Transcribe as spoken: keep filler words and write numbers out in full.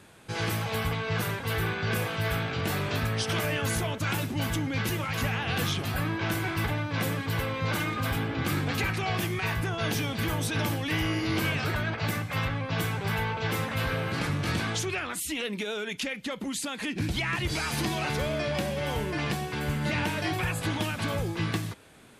Je travaille en centrale pour tous mes petits braquages. À quatre heures du matin, je pionçais dans mon lit. Soudain la sirène gueule et quelqu'un pousse un cri. Y'a du baston dans la tôle. Y'a du baston dans la tôle.